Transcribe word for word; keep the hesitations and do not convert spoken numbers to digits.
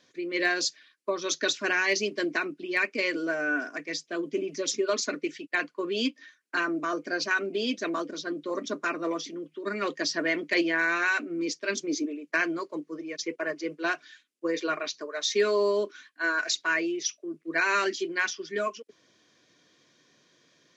primeres coses que es farà és intentar ampliar aquest, la, aquesta utilització del certificat Covid amb altres àmbits, amb altres entorns, a part de l'oci nocturn, en el que sabem que hi ha més transmissibilitat, no? Com podria ser, per exemple, pues, la restauració, eh, espais culturals, gimnasos, llocs...